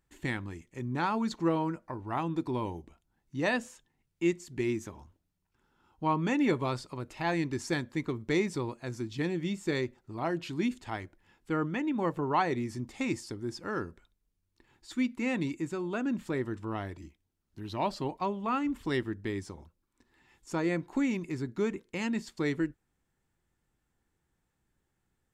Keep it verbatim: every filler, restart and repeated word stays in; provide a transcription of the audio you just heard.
family and now is grown around the globe. Yes, it's basil. While many of us of Italian descent think of basil as the Genovese large leaf type, there are many more varieties and tastes of this herb. Sweet Danny is a lemon-flavored variety. There's also a lime-flavored basil. Siam Queen is a good anise-flavored